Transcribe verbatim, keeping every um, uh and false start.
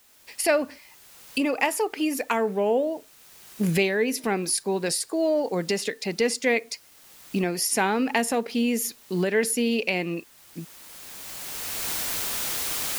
So, you know, S L Ps, our role varies from school to school or district to district. You know, some S L Ps, literacy and